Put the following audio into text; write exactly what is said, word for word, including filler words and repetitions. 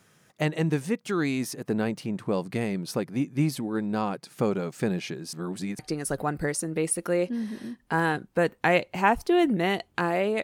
And and the victories at the nineteen twelve games, like the, these were not photo finishes. Or was he acting as like one person, basically? Mm-hmm. Uh, but I have to admit, I